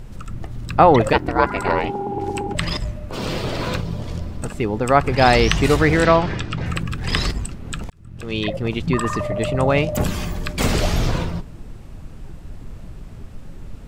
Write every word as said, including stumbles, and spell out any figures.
Oh, we've got the rocket guy. Let's see, will the rocket guy shoot over here at all? Can we- can we just do this the traditional way?